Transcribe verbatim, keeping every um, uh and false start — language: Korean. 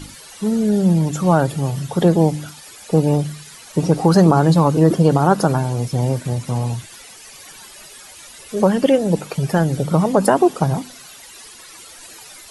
음, 좋아요, 좋아요. 그리고 되게 요새 고생 많으셔가지고 일 되게 많았잖아요, 요새. 그래서 한번 해드리는 것도 괜찮은데, 그럼 한번 짜볼까요?